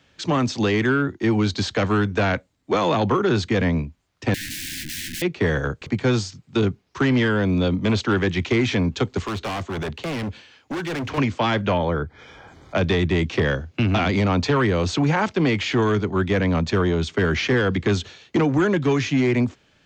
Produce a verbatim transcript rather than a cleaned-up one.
Six months later, it was discovered that, well, Alberta is getting ten daycare because the Premier and the Minister of Education took the first offer that came. We're getting twenty-five dollars a day daycare mm-hmm. uh, in Ontario. So we have to make sure that we're getting Ontario's fair share because, you know, we're negotiating